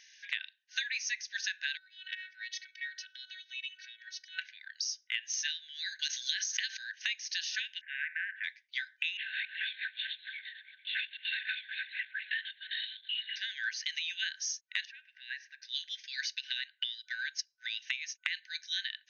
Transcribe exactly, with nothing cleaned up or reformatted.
Yeah, thirty-six percent better on average compared to other leading commerce platforms. And sell more with less effort thanks to Shopify Magic, your A I-powered platform. Shopify powers ten percent of the now e-commerce in the U S, and Shopify is the global force behind Allbirds, Rothy's, and Brooklinen.